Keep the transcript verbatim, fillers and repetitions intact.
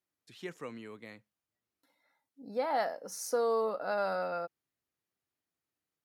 to hear from you again. Yeah, so uh